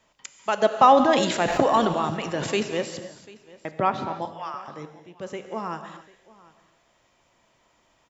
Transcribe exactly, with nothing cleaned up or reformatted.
But the powder, if I put on, !wah! Make the face very smooth. I brush some more, !wah! the people say, !wah!